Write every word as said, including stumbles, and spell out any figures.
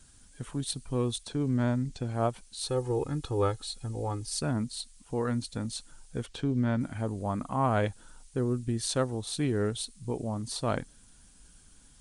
If we suppose two men to have several intellects and one sense, for instance, if two men had one eye, there would be several seers, but one sight.